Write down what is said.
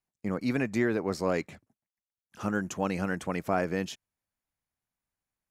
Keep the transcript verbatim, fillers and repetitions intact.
you know, even a deer that was like one twenty, one twenty-five inch,